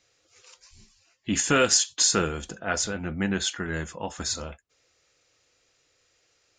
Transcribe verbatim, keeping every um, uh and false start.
He first served as an administrative officer.